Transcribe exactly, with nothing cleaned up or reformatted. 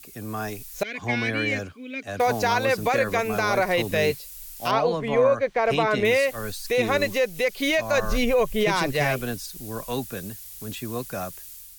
in my home area at home. I wasn't there, but my wife told me all of our paintings are askew. Our kitchen cabinets were open when she woke up,